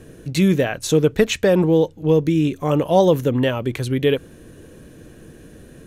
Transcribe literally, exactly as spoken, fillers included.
do that. So the pitch bend will, will be on all of them now because we did it